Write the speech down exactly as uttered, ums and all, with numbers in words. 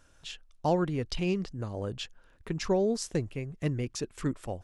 Already attained knowledge controls thinking and makes it fruitful.